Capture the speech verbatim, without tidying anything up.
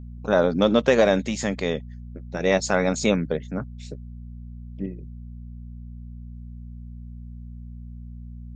Claro, no, no te garantizan que las tareas salgan siempre, ¿no? Sí.